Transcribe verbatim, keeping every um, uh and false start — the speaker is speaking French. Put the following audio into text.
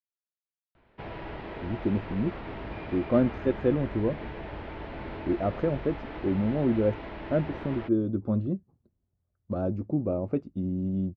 huit et neuf minutes. C'est quand même très très long, tu vois. Et après, en fait, au moment où il lui reste un pour cent de, de points de vie, bah du coup, bah en fait, il